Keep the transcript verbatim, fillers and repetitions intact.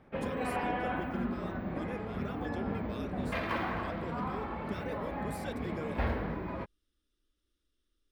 જ્યારે સાયકલ મિત્રતા મને મારા બજેટની બહારનો સાયકલ આપતો હતો ત્યારે હું ગુસ્સે થઈ ગયો હતો.